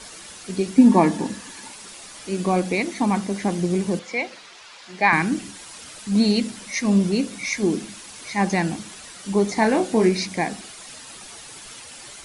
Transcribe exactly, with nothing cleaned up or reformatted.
এটি একটি গল্প। এই গল্পের সমার্থক শব্দগুলো হচ্ছে গান, গীত, সঙ্গীত, সুর, সাজানো, গোছালো, পরিষ্কার।